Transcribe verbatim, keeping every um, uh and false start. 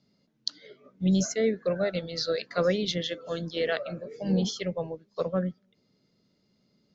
Minisiteri y'ibikorwa remezo ikaba yijeje kongera ingufu mu ishyirwa mu bikorwa